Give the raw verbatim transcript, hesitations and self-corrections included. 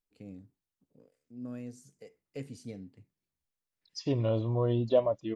que no es eh, eficiente. Sí, no es muy llamativo.